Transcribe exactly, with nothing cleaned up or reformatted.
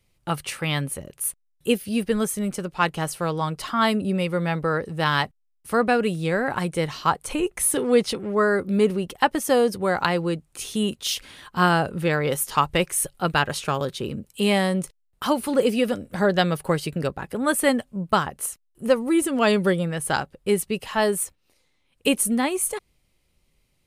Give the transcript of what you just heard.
of transits. If you've been listening to the podcast for a long time, you may remember that for about a year, I did hot takes, which were midweek episodes where I would teach uh, various topics about astrology. And hopefully, if you haven't heard them, of course, you can go back and listen. But the reason why I'm bringing this up is because it's nice to